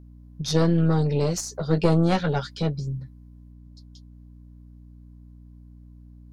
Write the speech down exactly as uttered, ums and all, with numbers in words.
John Mangles regagnèrent leur cabine.